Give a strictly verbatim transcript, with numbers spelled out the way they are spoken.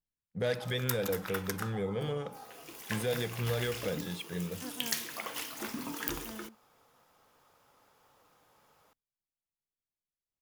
Belki benimle alakalıdır bilmiyorum ama güzel yapımlar yok bence hiçbirinde.